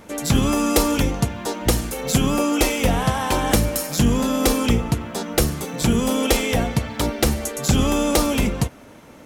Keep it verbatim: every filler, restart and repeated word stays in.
Julie, Julia, Julie, Julia, Julie.